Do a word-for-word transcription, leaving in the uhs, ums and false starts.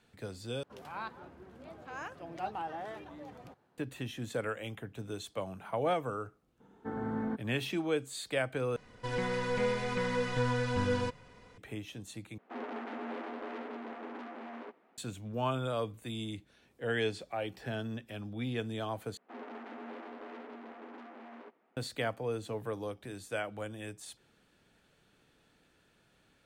because this, the tissues that are anchored to this bone. However, an issue with scapula, patient seeking. This is one of the areas I tend, and we in the office, the scapula is overlooked, is that when it's